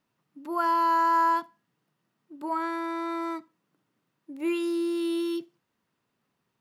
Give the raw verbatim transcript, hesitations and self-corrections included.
bois, boin, buis.